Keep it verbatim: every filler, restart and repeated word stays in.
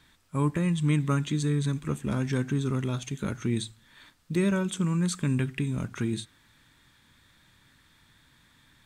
Aorta and its main branches are an example of large arteries or elastic arteries. They are also known as conducting arteries.